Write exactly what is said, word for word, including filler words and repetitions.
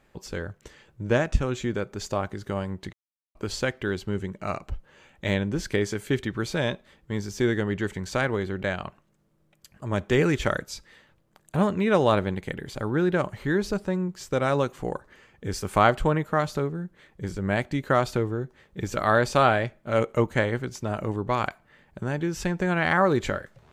there. That tells you that the stock is going to, the sector is moving up. And in this case, at fifty percent, it means it's either going to be drifting sideways or down. On my daily charts, I don't need a lot of indicators. I really don't. Here's the things that I look for. Is the five twenty crossed over? Is the M A C D crossed over? Is the R S I uh, okay if it's not overbought? And then I do the same thing on an hourly chart.